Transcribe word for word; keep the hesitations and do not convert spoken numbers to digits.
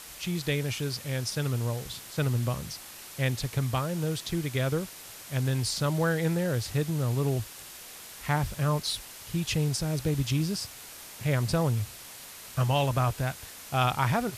cheese danishes and cinnamon rolls, cinnamon buns. And to combine those two together, and then somewhere in there is hidden a little half-ounce keychain size baby Jesus. Hey, I'm telling you, I'm all about that. Uh, I haven't